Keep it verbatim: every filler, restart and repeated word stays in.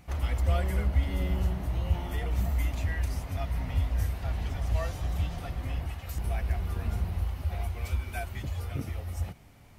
It's probably gonna be little features, nothing major. Because as far as the feature, like the main features, blackout. Uh, but other than that, features gonna be all the same.